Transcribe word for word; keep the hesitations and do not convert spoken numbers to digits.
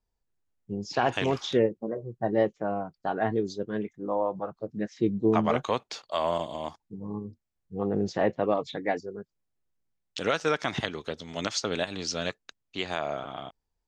من ساعة حلو. ماتش تلاتة تلاتة بتاع الأهلي والزمالك اللي هو بركات جت فيه بتاع الجون ده. بركات، اه اه آه، وأنا من ساعتها بقى بشجع الزمالك. الوقت ده كان حلو، كانت المنافسة بين الأهلي والزمالك فيها